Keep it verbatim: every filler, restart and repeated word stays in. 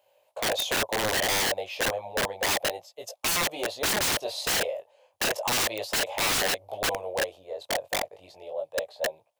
kind of circling around, and they show him warming up, and it's it's obvious, you don't have to say it, but it's obvious like how like blown away he is by the fact that he's in the Olympics, and